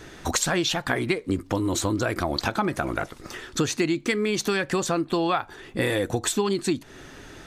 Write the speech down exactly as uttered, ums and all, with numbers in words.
国際社会で日本の存在感を高めたのだと。そして立憲民主党や共産党は、えー、国葬について